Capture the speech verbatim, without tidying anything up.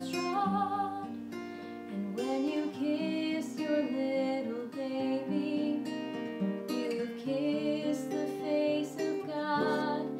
And when you kiss your little baby, you kiss the face of God.